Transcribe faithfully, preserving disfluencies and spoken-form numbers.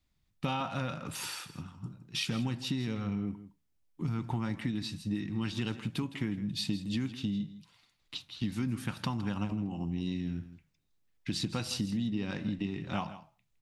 Pas, euh, pff, je suis à moitié euh, euh, convaincu de cette idée. Moi, je dirais plutôt que c'est Dieu qui, qui, qui veut nous faire tendre vers l'amour. Mais euh, je sais pas si lui, il est, il est. Alors,